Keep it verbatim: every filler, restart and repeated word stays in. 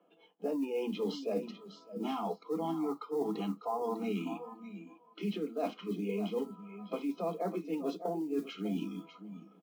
Then the angel said, "Now put on your coat and follow me." Peter left with the angel, but he thought everything was only a dream.